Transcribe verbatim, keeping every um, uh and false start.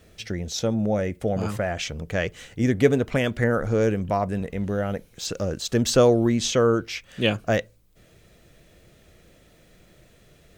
in some way, form, wow. or fashion, okay? Either given to Planned Parenthood, involved in embryonic uh, stem cell research. Yeah. Uh,